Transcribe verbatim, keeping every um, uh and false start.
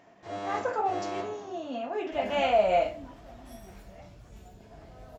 Nasa ka ba macam ni? Why you do like that?